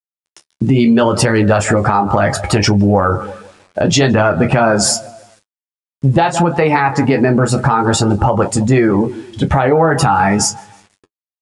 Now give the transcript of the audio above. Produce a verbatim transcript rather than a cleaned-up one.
the military-industrial complex, potential war agenda, because that's what they have to get members of Congress and the public to do, to prioritize